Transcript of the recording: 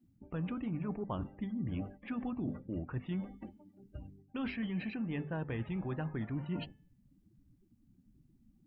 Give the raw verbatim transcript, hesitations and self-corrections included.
本周电影热播榜第一名，热播度五颗星。乐视影视盛典在北京国家会议中心